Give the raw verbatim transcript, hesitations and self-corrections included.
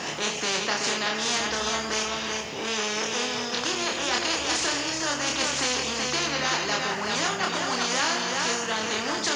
este estacionamiento donde eh, tiene eso lindo de que se integra la comunidad, una comunidad que durante muchos